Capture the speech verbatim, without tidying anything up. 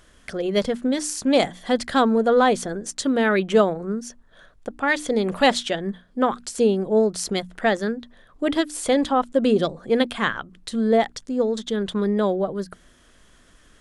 that if Miss Smith had come with a license to marry Jones, the parson in question, not seeing old Smith present, would have sent off the beadle in a cab to let the old gentleman know what was